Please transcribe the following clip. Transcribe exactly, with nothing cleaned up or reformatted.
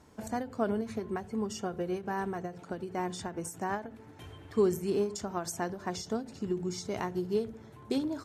دفتر کانون خدمت مشاوره و مددکاری در شبستر توزیع چهارصد و هشتاد کیلو گوشت عقیقه بین